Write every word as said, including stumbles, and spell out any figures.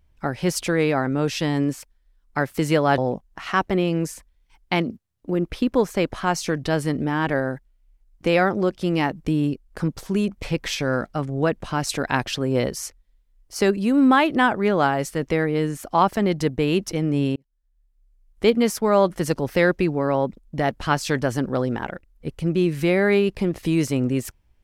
our history, our emotions, our physiological happenings. And when people say posture doesn't matter, they aren't looking at the complete picture of what posture actually is. So you might not realize that there is often a debate in the fitness world, physical therapy world, that posture doesn't really matter. It can be very confusing, these